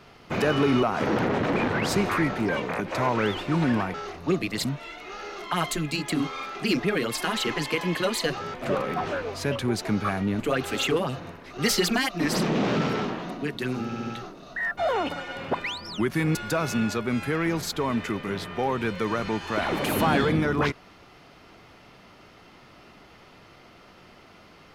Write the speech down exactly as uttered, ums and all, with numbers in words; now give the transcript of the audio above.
Deadly light. C three P O, the taller, human-like... Will be this. R two D two. The Imperial starship is getting closer. Droid said to his companion. Droid for sure. This is madness. We're doomed. Within dozens of Imperial stormtroopers boarded the rebel craft, firing their lasers.